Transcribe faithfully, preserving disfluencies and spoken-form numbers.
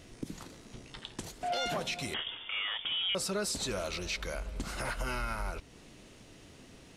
Опачки. С растяжечка. Ха-ха.